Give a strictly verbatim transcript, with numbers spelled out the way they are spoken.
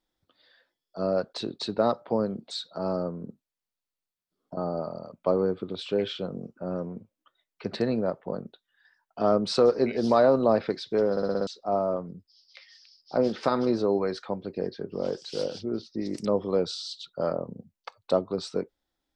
Uh, to, to that point, um, uh, by way of illustration, um, continuing that point. Um, so in, in my own life experience, um, I mean, family is always complicated, right? Uh, who's the novelist, um, Douglas, that